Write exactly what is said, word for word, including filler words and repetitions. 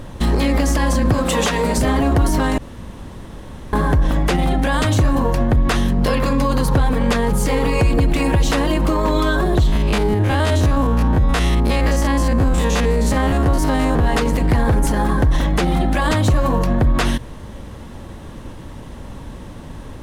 Не касайся губ чужих, за любовь свою перебращу. Только буду вспоминать серые дни, превращали в гуашь. Я не прощу. Не касайся губ чужих, за любовь свою борись до конца. Я не прощу.